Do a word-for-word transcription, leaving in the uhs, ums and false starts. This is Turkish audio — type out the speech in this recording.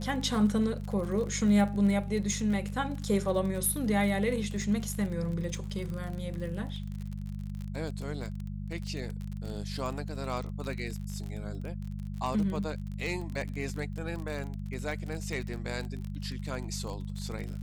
çantanı koru, şunu yap bunu yap diye düşünmekten keyif alamıyorsun. Diğer yerleri hiç düşünmek istemiyorum bile. Çok keyif vermeyebilirler. Evet öyle. Peki e, şu ana kadar Avrupa'da gezmişsin genelde. Avrupa'da en be- gezmekten en beğen, gezerken en sevdiğin, beğendiğin üç ülke hangisi oldu sırayla?